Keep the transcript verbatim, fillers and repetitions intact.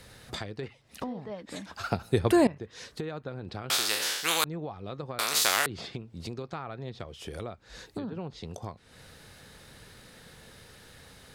排队。哦，对对对，要排队，就要等很长时间。如果你晚了的话，小孩已经已经都大了，念小学了，有这种情况。